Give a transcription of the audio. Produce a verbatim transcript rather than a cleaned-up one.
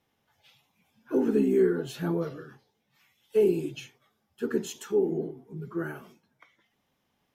Over the years, however, age took its toll on the ground.